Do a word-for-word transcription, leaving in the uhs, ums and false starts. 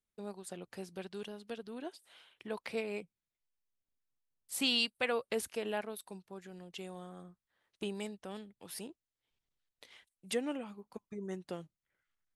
No me gusta lo que es verduras, verduras. Lo que sí, pero es que el arroz con pollo no lleva pimentón, ¿o sí? Yo no lo hago con pimentón.